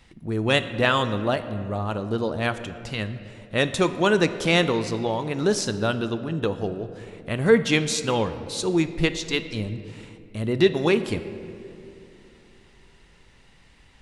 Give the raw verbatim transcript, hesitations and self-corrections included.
We went down the lightning rod a little after ten, and took one of the candles along and listened under the window hole, and heard Jim snoring, so we pitched it in, and it didn't wake him.